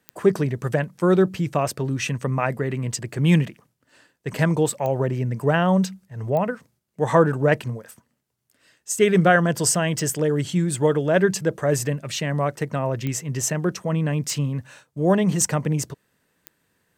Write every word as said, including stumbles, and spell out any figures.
quickly to prevent further P FAS pollution from migrating into the community. The chemicals already in the ground and water were harder to reckon with. State environmental scientist Larry Hughes wrote a letter to the president of Shamrock Technologies in December twenty nineteen, warning his company's